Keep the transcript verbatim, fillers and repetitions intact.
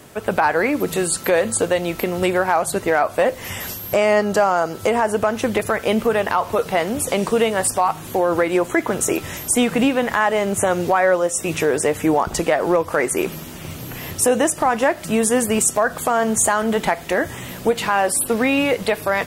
with a battery, which is good, so then you can leave your house with your outfit. And um, it has a bunch of different input and output pins, including a spot for radio frequency. So you could even add in some wireless features if you want to get real crazy. So this project uses the SparkFun sound detector, which has three different